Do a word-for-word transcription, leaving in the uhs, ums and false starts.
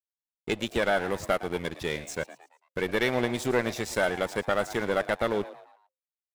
e dichiarare lo stato d'emergenza. Prenderemo le misure necessarie, la separazione della Catalogna